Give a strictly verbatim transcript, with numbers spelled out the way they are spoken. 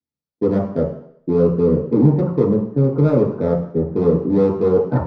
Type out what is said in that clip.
出ましたって言われて、え、インパクトめっちゃ良くないですかってすごい言おうと、あ、